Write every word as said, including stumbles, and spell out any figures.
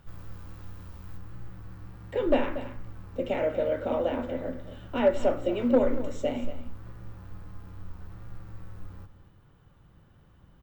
"Come back," the caterpillar called after her. "I have something important to say."